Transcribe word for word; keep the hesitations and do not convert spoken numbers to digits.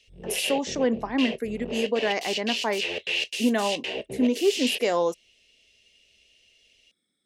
social environment for you to be able to identify, you know, communication skills.